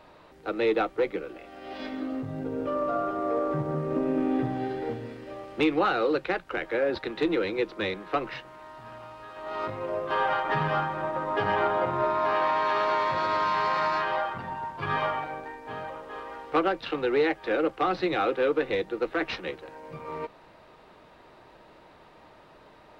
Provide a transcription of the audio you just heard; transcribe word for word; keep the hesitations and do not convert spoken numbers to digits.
are made up regularly. Meanwhile, the cat cracker is continuing its main function. Products from the reactor are passing out overhead to the fractionator.